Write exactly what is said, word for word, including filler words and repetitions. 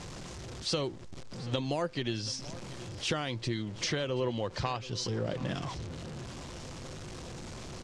So the market is trying to tread a little more cautiously right now.